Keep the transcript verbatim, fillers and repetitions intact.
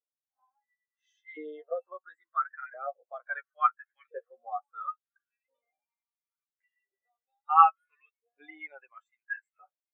Și vreau să vă prezint parcarea, o parcare foarte, foarte frumoasă. Absolut plină de mașini Tesla.